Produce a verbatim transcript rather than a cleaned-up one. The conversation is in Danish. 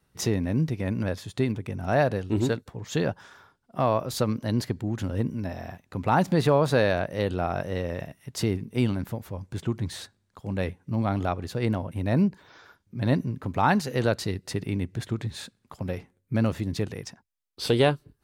til en anden. Det kan enten være et system, der genererer det, eller mm-hmm. du selv producerer, og som anden skal bruge til noget, enten af compliance-mæssige årsager, eller øh, til en eller anden form for beslutningsgrundlag. Nogle gange lapper de så ind over hinanden, men enten compliance, eller til, til et egentligt beslutningsgrundlag med noget finansielt data. Så ja,